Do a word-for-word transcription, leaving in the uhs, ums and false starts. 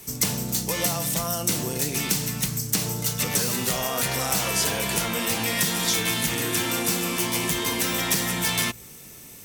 Well, I'll find a way for them dark clouds that are coming into view.